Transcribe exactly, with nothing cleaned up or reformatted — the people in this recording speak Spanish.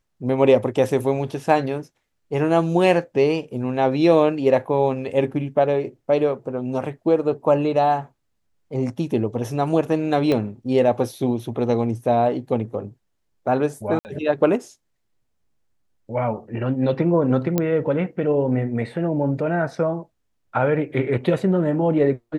memoria, porque hace fue muchos años, era una muerte en un avión y era con Hercule Poirot, Poirot, pero no recuerdo cuál era el título, pero es una muerte en un avión y era pues su, su protagonista icónico. Tal vez te Wow, diga cuál es. wow. No, no tengo, no tengo idea de cuál es, pero me, me suena un montonazo. A ver, eh, estoy haciendo memoria de